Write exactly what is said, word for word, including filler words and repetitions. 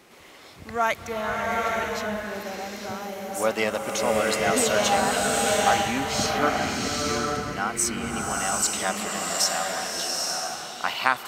Right down in the direction where that other guy is. Where the other patrolman is now searching. Are you certain you did not see anyone else captured in this avalanche? I have